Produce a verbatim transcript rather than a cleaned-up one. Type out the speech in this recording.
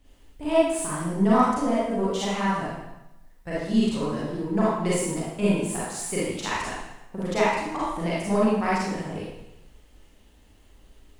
They begged Simon not to let the butcher have her, but he told them he would not listen to any such silly chatter, and rejected off the next morning right in the hurry.